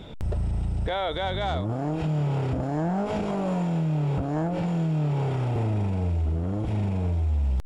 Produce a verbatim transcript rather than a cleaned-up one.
Go, go, go.